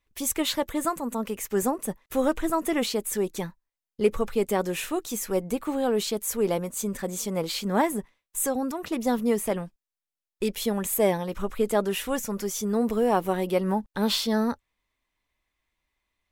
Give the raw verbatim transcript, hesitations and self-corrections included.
puisque je serai présente en tant qu'exposante pour représenter le shiatsu équin. Les propriétaires de chevaux qui souhaitent découvrir le shiatsu et la médecine traditionnelle chinoise seront donc les bienvenus au salon. Et puis on le sait, hein, les propriétaires de chevaux sont aussi nombreux à avoir également un chien,